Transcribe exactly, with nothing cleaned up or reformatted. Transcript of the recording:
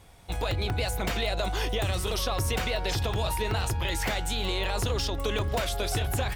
Под небесным пледом я разрушал все беды, что возле нас происходили, и разрушил ту любовь, что в сердцах